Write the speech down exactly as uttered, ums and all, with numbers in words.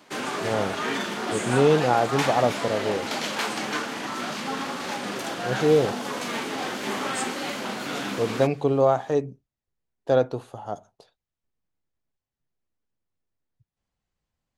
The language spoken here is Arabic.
آه. اتنين قاعدين على الترابيزة. ماشي. قدام كل واحد تلات تفاحات.